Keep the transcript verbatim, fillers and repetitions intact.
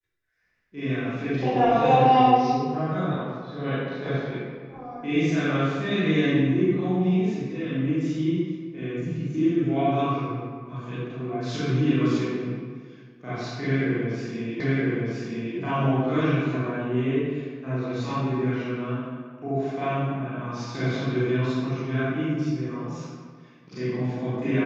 Et en fait, j'ai Et ben déjà voilà. apprécié. Ah, quand même, c'est vrai, tout à fait. Ouais. Et ça m'a fait réaliser combien c'était un métier euh, difficile, voire dangereux, en fait, pour la survie émotionnelle. Parce que euh, c'est, dans mon cas, je travaillais dans un centre d'hébergement pour femmes euh, en situation de violence conjugale et d'itinérance, qui étaient confrontées